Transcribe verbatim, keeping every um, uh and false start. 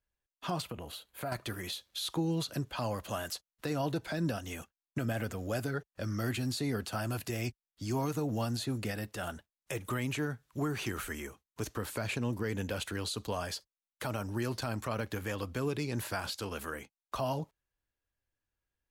Hospitals, factories, schools, and power plants, they all depend on you. No matter the weather, emergency, or time of day, you're the ones who get it done. At Grainger, we're here for you with professional-grade industrial supplies. Count on real-time product availability and fast delivery. Call